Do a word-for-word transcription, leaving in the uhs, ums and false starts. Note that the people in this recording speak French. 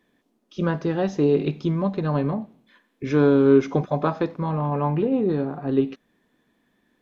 qui m'intéresse et, et qui me manque énormément. Je, je comprends parfaitement l'an- l'anglais euh, à l'écrit.